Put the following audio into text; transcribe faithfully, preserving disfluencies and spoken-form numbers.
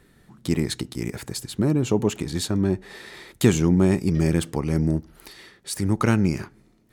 κυρίες και κύριοι, αυτές τις μέρες, όπως και ζήσαμε και ζούμε ημέρες πολέμου στην Ουκρανία.